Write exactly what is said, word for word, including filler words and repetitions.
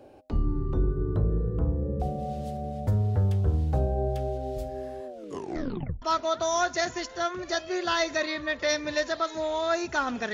को तो जे सिस्टम जब भी लाई जरिए में टाइम मिले बस वो ही काम करे।